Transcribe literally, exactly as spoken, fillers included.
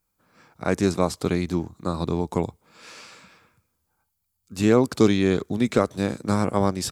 Aj tie z vás, ktoré idú náhodou okolo. Diel, ktorý je unikátne nahrávaný